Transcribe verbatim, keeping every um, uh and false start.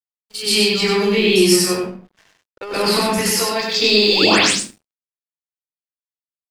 de, de ouvir isso. Eu sou uma pessoa que